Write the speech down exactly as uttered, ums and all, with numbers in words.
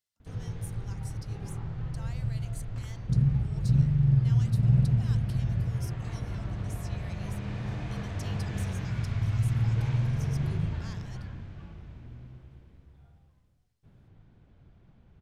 Laxatives, diuretics and water. Now I talked about chemicals early on in the series and the detoxes have to classify chemicals as good or bad.